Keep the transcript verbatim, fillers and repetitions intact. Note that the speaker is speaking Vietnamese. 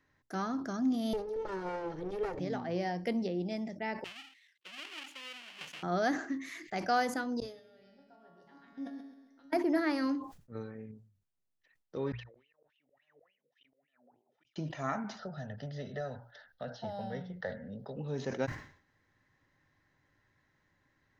Có, có nghe, nhưng mà hình như là thể loại, ờ, kinh dị nên thật ra cũng sợ á, tại coi xong về rồi mất công là bị ám ảnh nữa. Ông thấy phim đó hay hông? Rồi, tôi trinh thám chứ không hẳn là kinh dị đâu, nó chỉ có mấy Ờ. cái cảnh cũng hơi giật gân.